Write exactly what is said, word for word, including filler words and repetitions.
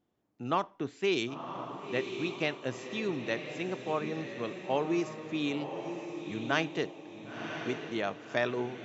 Not to say that we can assume that Singaporeans will always feel united with their fellow